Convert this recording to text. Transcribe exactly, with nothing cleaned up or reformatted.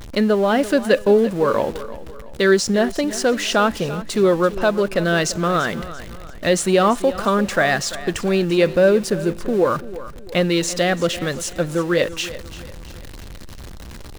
In the life of the old world, there is nothing so shocking to a republicanized mind as the awful contrast between the abodes of the poor and the establishments of the rich.